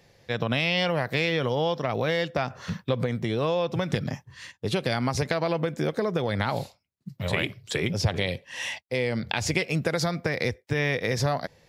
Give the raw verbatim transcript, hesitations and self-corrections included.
reggaetoneros, aquello, lo otro, la vuelta, los veintidós, ¿tú me entiendes? De hecho, quedan más cerca para los veintidós que los de Guaynabo. Sí, sí. O sea que, eh, así que interesante este, esa